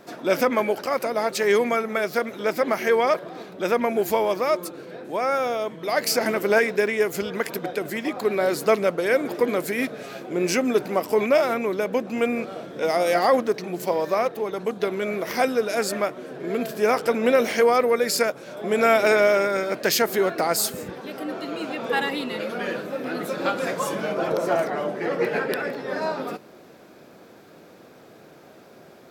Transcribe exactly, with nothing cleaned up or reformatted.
لا ثم مقاطعة لا شيء، هما لا ثم حوار لا ثم مفاوضات. وبالعكس احنا في الهيئة الإدارية في المكتب التنفيذي كنا اصدرنا بيان قلنا فيه من جملة ما قلنا انه لابد من عودة المفاوضات ولابد من حل الأزمة من انطلاق من الحوار وليس من التشفي والتعسف. لكن التلميذ يبقى رهينة.